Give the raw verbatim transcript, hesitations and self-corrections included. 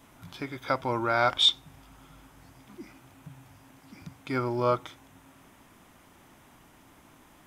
Take a couple of wraps, give a look.